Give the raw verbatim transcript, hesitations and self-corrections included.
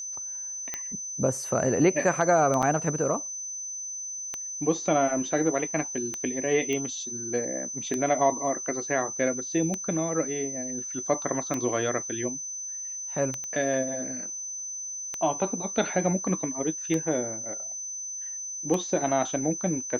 بس فليك حاجه معينه بتحب تقراها؟ بص انا مش هكدب عليك، انا في ال- في القرايه ايه، مش ال- مش اللي انا اقعد اقرا كذا ساعه وكده، بس ايه ممكن اقرا ايه يعني في الفتره مثلا صغيره في اليوم. حلو. آه، اعتقد اكتر حاجه ممكن اكون قريت فيها. بص انا عشان ممكن